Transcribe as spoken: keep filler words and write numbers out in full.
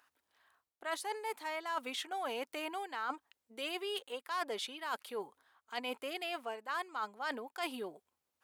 પ્રસન્ન થયેલા વિષ્ણુએ તેનું નામ દેવી એકાદશી રાખ્યું અને તેને વરદાન માંગવાનું કહ્યું.